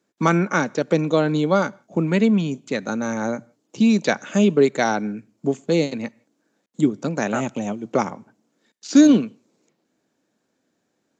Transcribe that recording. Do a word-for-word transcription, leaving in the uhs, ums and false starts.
มันอาจจะเป็นกรณีว่าคุณไม่ได้มีเจตนาที่จะให้บริการบุฟเฟ่ต์เนี่ยอยู่ตั้งแต่แรกแล้วหรือเปล่าซึ่ง